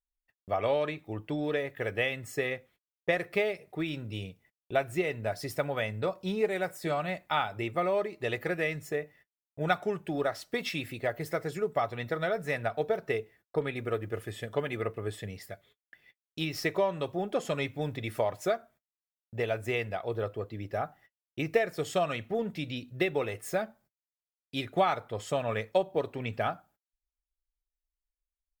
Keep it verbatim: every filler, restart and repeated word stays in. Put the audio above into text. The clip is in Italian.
valori, culture, credenze, perché quindi l'azienda si sta muovendo in relazione a dei valori, delle credenze, una cultura specifica che è stata sviluppata all'interno dell'azienda o per te come libero, di profession- come libero professionista. Il secondo punto sono i punti di forza dell'azienda o della tua attività. Il terzo sono i punti di debolezza. Il quarto sono le opportunità.